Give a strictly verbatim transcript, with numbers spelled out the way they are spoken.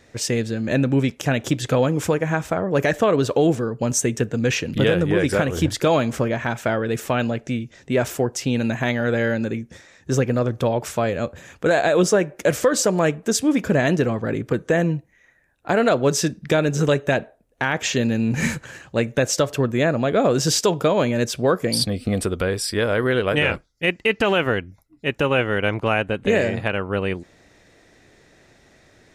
saves him, and the movie kind of keeps going for like a half hour. Like I thought it was over once they did the mission, but yeah, then the movie yeah, exactly. kind of keeps going for like a half hour. They find like the the F fourteen in the hangar there, and then they, there's like another dogfight. But I, I was like, at first I'm like, this movie could have ended already, but then I don't know, once it got into like that action and like that stuff toward the end, I'm like, oh, this is still going and it's working. Sneaking into the base, yeah, I really like yeah, that. It it delivered. It delivered. I'm glad that they yeah. had a really